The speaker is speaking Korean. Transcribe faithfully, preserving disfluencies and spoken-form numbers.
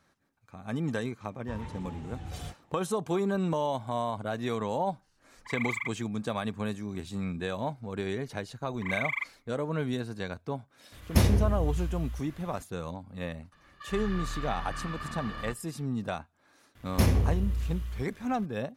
가, 아닙니다. 이게 가발이 아니고 제 머리고요. 벌써 보이는 뭐 어, 라디오로 제 모습 보시고 문자 많이 보내주고 계시는데요. 월요일 잘 시작하고 있나요? 여러분을 위해서 제가 또 좀 신선한 옷을 좀 구입해봤어요. 예, 최윤미 씨가 아침부터 참 애쓰십니다. 어, 아니 되게 편한데